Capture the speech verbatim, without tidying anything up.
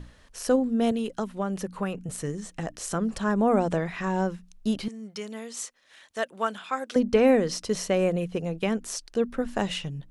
So many of one's acquaintances at some time or other have eaten dinners that one hardly dares to say anything against the profession,